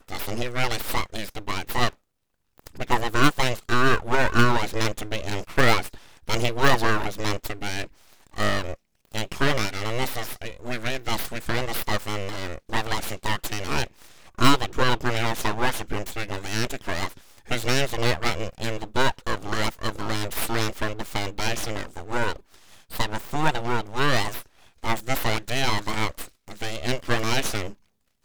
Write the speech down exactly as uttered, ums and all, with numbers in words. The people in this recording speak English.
So he really set these debates up. Because if all things are, were always meant to be in Christ, then he was always meant to be um, incarnated. And this is, we read this, we find this stuff in um, Revelation thirteen eight. All that dwell upon the earth shall worship him, speaking of the Antichrist, whose names are not written in the book of life of the Lamb slain from the foundation of the world. So before the world was, there's this idea that the incarnation